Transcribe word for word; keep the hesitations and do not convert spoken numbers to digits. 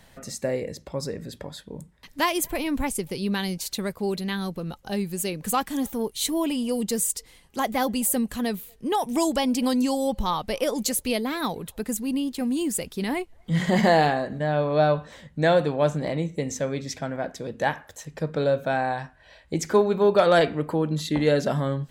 to stay as positive as possible. That is pretty impressive that you managed to record an album over Zoom, because I kind of thought surely you'll just, like, there'll be some kind of, not rule bending on your part, but it'll just be allowed because we need your music, you know? no, well, no, there wasn't anything, so we just kind of had to adapt. A couple of, uh, it's cool, we've all got like recording studios at home,